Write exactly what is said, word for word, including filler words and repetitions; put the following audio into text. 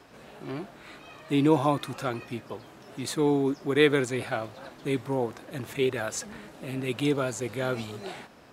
Mm? They know how to thank people. You saw whatever they have, they brought and fed us, and they gave us the gavi.